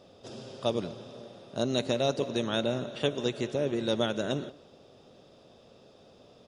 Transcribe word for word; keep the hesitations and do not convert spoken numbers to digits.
قبل أنك لا تقدم على حفظ كتاب إلا بعد أن